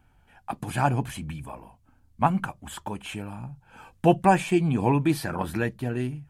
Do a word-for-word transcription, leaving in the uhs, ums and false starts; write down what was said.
A pořád ho přibývalo. Manka uskočila, poplašení holuby se rozletěly,